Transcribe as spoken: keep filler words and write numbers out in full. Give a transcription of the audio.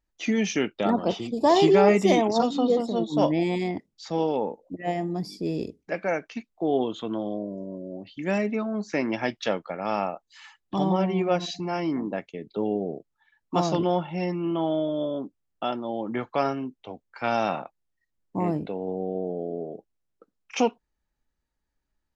九州ってあの、なんかひ日帰日り温帰り、泉多いそうそうそうそうですもんそう。ね。そう。羨ましい。だから結構、その、日帰り温泉に入っちゃうから、泊まりはあしないんだけど、まあ、あ、はい、その辺の、あの、旅館とか、えっはい。と、ちょっ